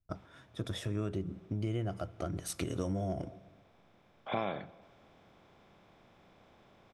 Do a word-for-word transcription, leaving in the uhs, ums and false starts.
ちょっと所用で出れなかったんですけれども、はい。